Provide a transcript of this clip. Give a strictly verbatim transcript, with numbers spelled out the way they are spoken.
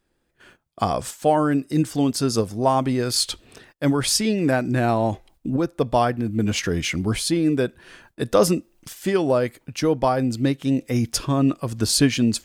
uh, foreign influences of lobbyists. And we're seeing that now with the Biden administration. We're seeing that it doesn't feel like Joe Biden's making a ton of decisions